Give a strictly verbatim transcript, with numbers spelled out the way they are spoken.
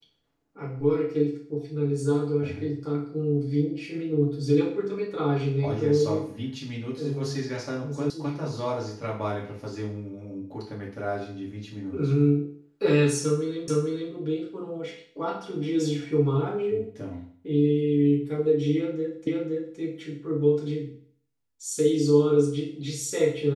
Agora que ele ficou finalizado, eu acho que Aham. ele tá com vinte minutos. Ele é um curta-metragem, né? Olha só, Então, vinte minutos e é, vocês gastaram mais quantos, quantas antiguinho. horas de trabalho para fazer um, um curta-metragem de vinte minutos? Hum, é, se eu me lembro, se eu me lembro bem, foram acho que quatro dias de filmagem Então, e cada dia deve ter, deve ter tipo, por volta de seis horas de, de set,